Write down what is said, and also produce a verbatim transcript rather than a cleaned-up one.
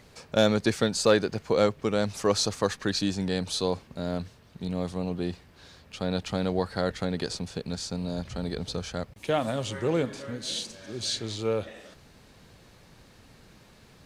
Um, a different side that they put out, but um, for us, our first pre-season game, so um, you know everyone will be trying to trying to work hard, trying to get some fitness, and uh, trying to get themselves sharp. Carlton House is brilliant. It's this is. Uh,